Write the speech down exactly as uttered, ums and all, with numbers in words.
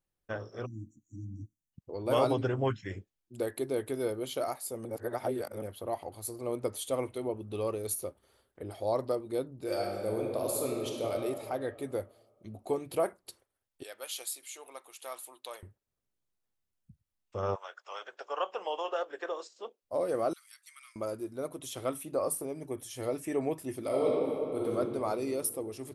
يعني إيه رأيك في الكلام ده؟ والله يا بقبض معلم، ريموتلي. ده كده كده يا باشا احسن من حاجه حقيقه يعني بصراحه، وخاصه لو انت بتشتغل وبتقبض بالدولار يا اسطى. الحوار ده بجد يعني لو انت اصلا اشتغل لقيت حاجه كده بكونتراكت، يا باشا سيب شغلك واشتغل فول تايم. فاهمك. طيب انت جربت الموضوع ده قبل كده اصلا؟ اه يا معلم، ما اللي انا كنت شغال فيه ده اصلا يا ابني كنت شغال فيه ريموتلي في الاول، كنت مقدم عليه يا اسطى وبشوف